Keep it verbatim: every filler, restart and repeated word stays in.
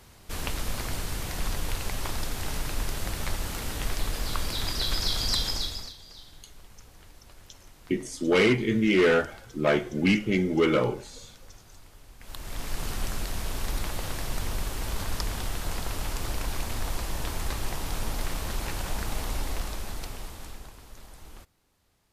It swayed in the air like weeping willows.